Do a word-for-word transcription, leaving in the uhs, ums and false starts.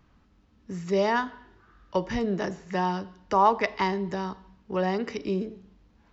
They opened the door and went in.